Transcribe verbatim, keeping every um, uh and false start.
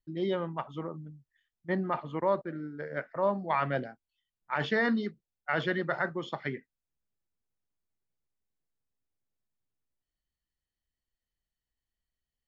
اللي هي من محظور من من محظورات الإحرام وعملها عشان يبقى عشان يبقى حجه صحيح.